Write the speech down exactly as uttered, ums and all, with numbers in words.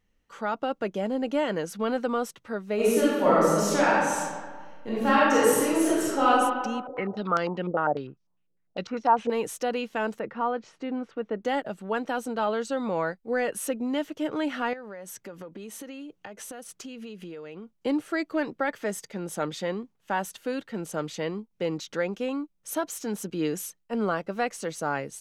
crop up again and again is one of the most pervasive forms of stress. In fact, it sinks its claws deep into mind and body. A two thousand eight study found that college students with a debt of one thousand dollars or more were at significantly higher risk of obesity, excess T V viewing, infrequent breakfast consumption, fast food consumption, binge drinking, substance abuse, and lack of exercise.